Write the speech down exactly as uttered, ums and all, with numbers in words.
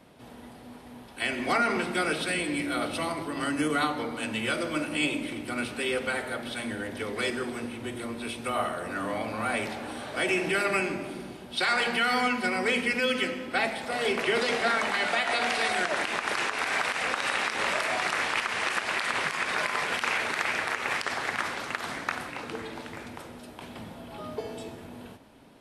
And one of them is going to sing a song from her new album, and the other one ain't. She's going to stay a backup singer until later when she becomes a star in her own right. Ladies and gentlemen, Sally Jones and Alicia Nugent, backstage. Here they come, my backup singers.